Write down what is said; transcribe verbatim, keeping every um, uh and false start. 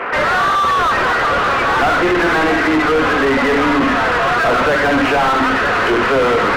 Not given many people today given a second chance to serve.